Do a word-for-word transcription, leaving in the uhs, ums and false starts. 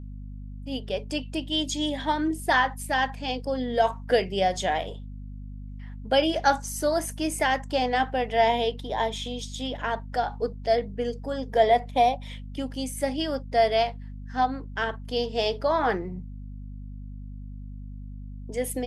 ठीक है, टिकटिकी जी हम साथ साथ हैं को लॉक कर दिया जाए। बड़ी अफसोस के साथ कहना पड़ रहा है कि आशीष जी आपका उत्तर बिल्कुल गलत है, क्योंकि सही उत्तर है हम आपके हैं कौन, जिसमें